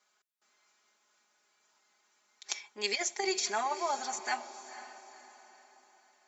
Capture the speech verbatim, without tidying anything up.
невеста речного возраста